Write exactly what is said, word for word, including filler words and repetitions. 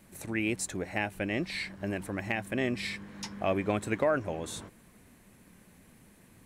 three eighths to a half an inch, and then from a half an inch, uh, we go into the garden hose.